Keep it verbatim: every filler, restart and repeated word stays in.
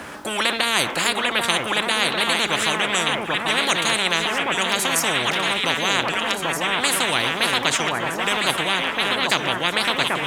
กูเล่นได้แต่ให้กูเล่นเป็นใครกูเล่นได้เล่นได้ดีกว่าเขาด้วยมึงยังไม่หมดแค่นี้นะรองเท้าส้นสูงบอกว่าบอกว่าไม่สวยไม่เข้ากับชุดเดินมาบอกว่าไม่เข้ากับบอกว่าไม่เข้ากับ